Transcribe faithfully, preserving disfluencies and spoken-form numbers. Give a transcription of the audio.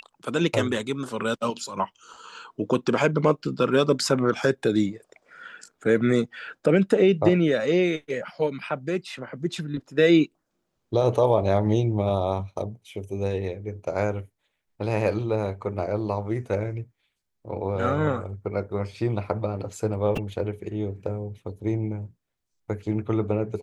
فده اللي كان ايوه بيعجبني في الرياضه قوي بصراحه. وكنت بحب مادة الرياضه بسبب الحته دي، فاهمني؟ طب انت ايه آه. الدنيا ايه، حو- ما حبيتش ما حبيتش في الابتدائي؟ لا طبعا يا عم، مين ما حبش ابتدائي يعني؟ انت عارف العيال كنا عيال عبيطة يعني، اه. وكنا ماشيين نحب على نفسنا بقى ومش عارف ايه وبتاع، وفاكرين فاكرين كل البنات